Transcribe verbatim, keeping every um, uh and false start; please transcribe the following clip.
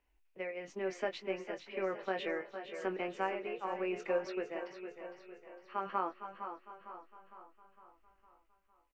There is no such thing as pure pleasure, some anxiety always goes with it. Ha ha.